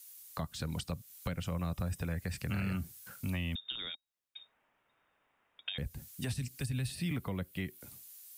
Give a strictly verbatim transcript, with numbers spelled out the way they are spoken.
kaksi semmoista persoonaa taistelee keskenään. Mm, ja... Niin. Ja sitten sille Silkollekin